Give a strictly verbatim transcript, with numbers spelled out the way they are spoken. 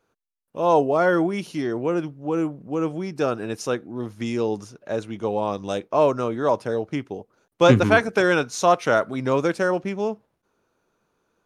oh, why are we here? What did what did, what have we done? And it's like revealed as we go on, like, oh no, you're all terrible people. But mm-hmm. the fact that they're in a saw trap, we know they're terrible people.